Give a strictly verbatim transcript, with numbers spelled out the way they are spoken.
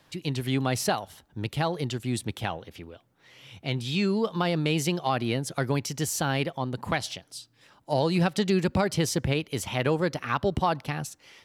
to interview myself. Mikkel interviews Mikkel, if you will. And you, my amazing audience, are going to decide on the questions. All you have to do to participate is head over to Apple Podcasts,